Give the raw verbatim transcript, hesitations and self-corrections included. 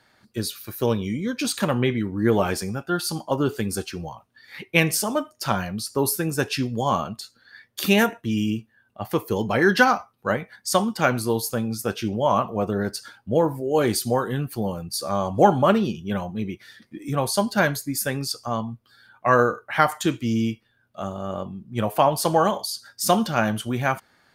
is fulfilling you, you're just kind of maybe realizing that there's some other things that you want. And some of the times those things that you want can't be uh, fulfilled by your job, right? Sometimes those things that you want, whether it's more voice, more influence, uh, more money, you know, maybe, you know, sometimes these things um, are have to be, um, you know, found somewhere else. Sometimes we have